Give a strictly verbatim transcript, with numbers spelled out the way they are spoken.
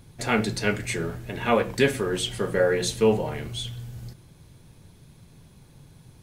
time to temperature and how it differs for various fill volumes.